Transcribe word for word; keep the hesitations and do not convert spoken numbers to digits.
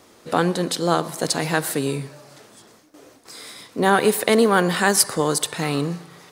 abundant love that I have for you. Now, if anyone has caused pain,